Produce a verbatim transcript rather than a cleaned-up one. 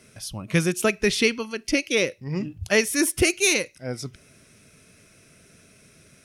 This one, because it's like the shape of a ticket. Mm-hmm. It's this ticket. And it's a